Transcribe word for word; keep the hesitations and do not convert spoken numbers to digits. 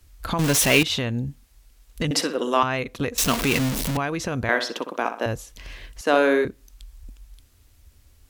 conversation into the light. Let's not be in, why are we so embarrassed to talk about this? So